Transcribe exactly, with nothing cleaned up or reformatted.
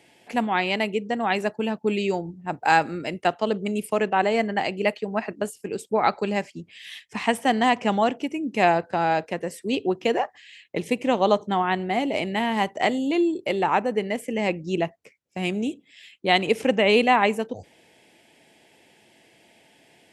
أكلة معينة جدا وعايزة أكلها كل يوم، هبقى م- أنت طالب مني فارض عليا إن أنا أجي لك يوم واحد بس في الأسبوع أكلها فيه. فحاسة إنها كماركتينج ك... ك... كتسويق وكده الفكرة غلط نوعا ما، لأنها هتقلل عدد الناس اللي هتجيلك. فاهمني؟ يعني افرض عيلة عايزة تخرج